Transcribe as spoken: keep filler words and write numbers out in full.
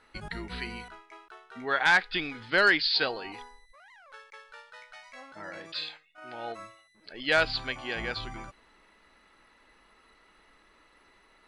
Goofy. We're acting very silly. Alright. Well, yes, Mickey, I guess we can